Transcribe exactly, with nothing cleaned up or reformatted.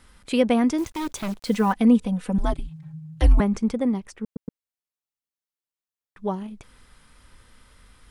She abandoned the attempt to draw anything from Letty and went into the next room. Wide.